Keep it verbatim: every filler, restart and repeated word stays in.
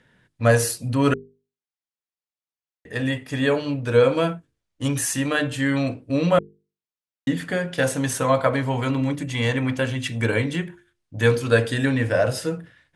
Mas durante ele cria um drama em cima de um- uma específica, que essa missão acaba envolvendo muito dinheiro e muita gente grande dentro daquele universo.